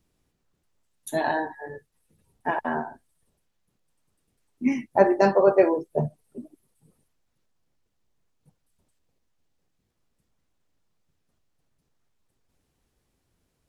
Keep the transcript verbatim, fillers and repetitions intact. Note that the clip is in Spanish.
Ah, ah, a ti tampoco te gusta.